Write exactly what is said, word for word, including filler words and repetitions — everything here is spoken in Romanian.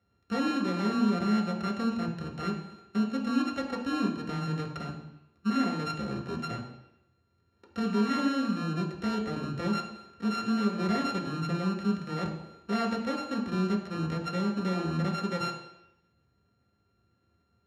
Planul de an era avocat în pantofă, încât pe copii nu putea judeca, mai ales pe Olguța. Pe douăzeci iunie, Părinte, își inaugura ședințele în prizor, la adăpostul plin de cântece, de umbră și de